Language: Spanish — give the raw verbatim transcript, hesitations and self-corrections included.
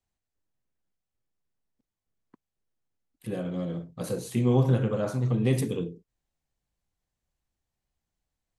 Claro, no, no. O sea, sí me gustan las preparaciones con leche, pero